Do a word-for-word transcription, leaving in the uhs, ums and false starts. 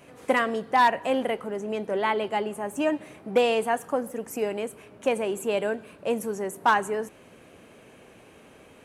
tramitar el reconocimiento, la legalización de esas construcciones que se hicieron en sus espacios.